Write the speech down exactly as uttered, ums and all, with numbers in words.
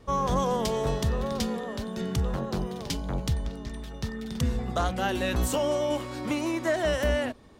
Bagaletso mi de